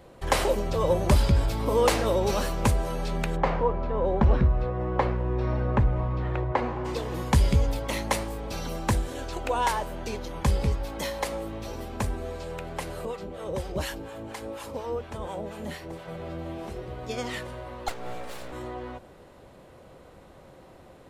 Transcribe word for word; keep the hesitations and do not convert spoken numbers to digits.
Oh no, oh no, oh no. Why did you do it? Oh no, hold on, yeah.